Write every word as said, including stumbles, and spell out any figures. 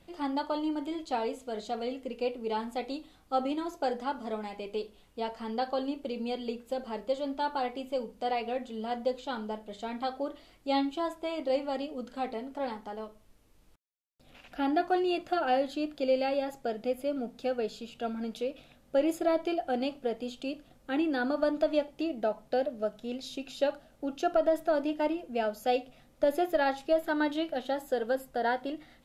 खांदा कॉलनीमधील चाळीस वर्षावरील क्रिकेटवीरांसाठी अभिनव स्पर्धा भरवण्यात येते। या खांदा कॉलनी प्रीमियर लीगचं भारतीय जनता पार्टीचे उत्तर रायगड जिल्हाध्यक्ष आमदार प्रशांत ठाकूर यांच्या हस्ते रविवारी उद्घाटन करण्यात आलं। खांदा कॉलनी येथे आयोजित केलेल्या या स्पर्धेचे मुख्य वैशिष्ट्य म्हणजे परिसरातील अनेक प्रतिष्ठित आणि नामवंत व्यक्ती, डॉक्टर, वकील, शिक्षक, उच्च पदस्थ अधिकारी, व्यावसायिक तसेच राजकीय, सामाजिक अशा सर्व स्तरातील